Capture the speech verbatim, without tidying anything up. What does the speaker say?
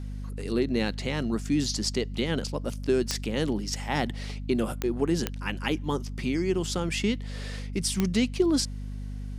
leading our town refuses to step down. It's like the third scandal he's had in a, what is it, an eight month period or some shit. It's ridiculous.